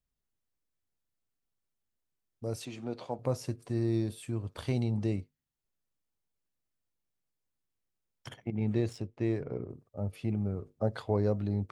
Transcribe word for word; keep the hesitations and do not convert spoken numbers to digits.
Bah, si je me trompe pas, c'était sur Training Day. Training Day, c'était euh, un film incroyable et une